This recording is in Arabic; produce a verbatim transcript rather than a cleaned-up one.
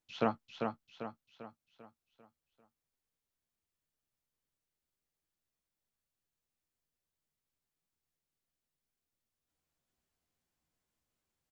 بسرعة بسرعة بسرعة بسرعة بسرعة بسرعة بسرعة.